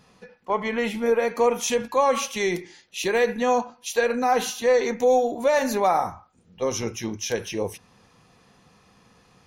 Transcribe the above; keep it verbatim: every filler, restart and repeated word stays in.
Pobiliśmy rekord szybkości, średnio czternaście i pół węzła, dorzucił trzeci oficer.